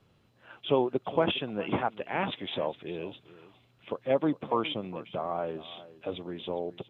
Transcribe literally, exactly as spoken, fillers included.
So the question that you have to ask yourself is, for every person that dies as a result